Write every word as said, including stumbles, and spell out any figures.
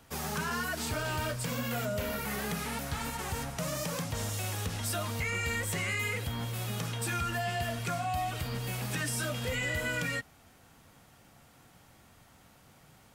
I tried to love you, so easy to let go, disappear.